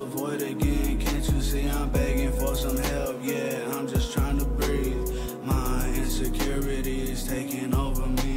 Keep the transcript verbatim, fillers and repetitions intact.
Avoid again, can't you see I'm begging for some help? Yeah, I'm just trying to breathe. My insecurities taking over me.